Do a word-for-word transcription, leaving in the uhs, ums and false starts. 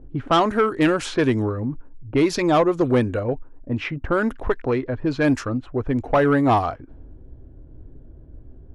He found her in her sitting room, gazing out of the window, and she turned quickly at his entrance with inquiring eyes.